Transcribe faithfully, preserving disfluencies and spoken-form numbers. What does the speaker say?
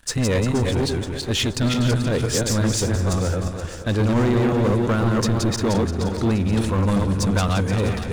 Tia quartered as she turned her face to answer her mother, and an aureole of brown tinted gold gleamed for a moment about her head.